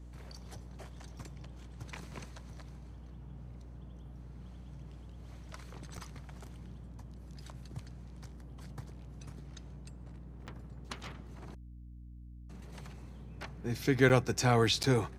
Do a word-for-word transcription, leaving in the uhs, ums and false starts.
They figured out the towers too.